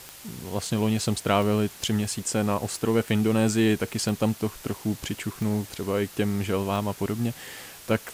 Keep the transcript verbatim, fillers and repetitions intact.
Vlastně loni jsem strávil tři měsíce na ostrově v Indonésii, taky jsem tam to trochu přičuchnul třeba i k těm želvám a podobně. Tak